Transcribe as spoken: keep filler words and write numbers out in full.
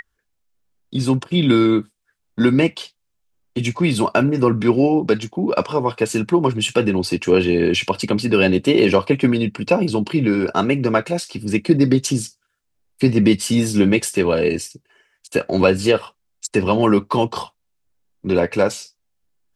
Ils ont pris le, le mec et du coup, ils ont amené dans le bureau. Bah, du coup, après avoir cassé le plomb, moi, je me suis pas dénoncé, tu vois. J'ai- Je suis parti comme si de rien n'était. Et genre, quelques minutes plus tard, ils ont pris le, un mec de ma classe qui faisait que des bêtises. Que des bêtises. Le mec, c'était vrai. C'était, on va dire, c'était vraiment le cancre de la classe.